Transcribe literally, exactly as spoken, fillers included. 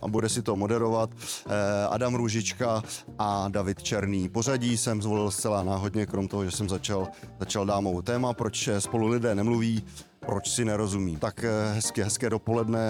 a bude si to moderovat Adam Růžička a David Černý. Pořadí jsem zvolil zcela náhodně, krom toho, že jsem začal, začal dámou téma, proč spolu lidé nemluví, proč si nerozumí. Tak hezké, hezké dopoledne.